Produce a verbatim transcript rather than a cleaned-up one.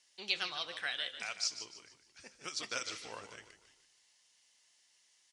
And give him all the credit. Absolutely. That's what dads are for, I think.